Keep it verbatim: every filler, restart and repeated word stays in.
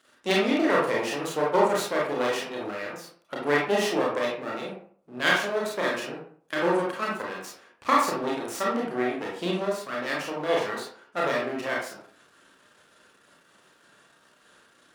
The in-utero patients were over-speculation in lands, a great issue of bank money, national expansion, and overconfidence, possibly in some degree the heedless financial measures of Andrew Jackson.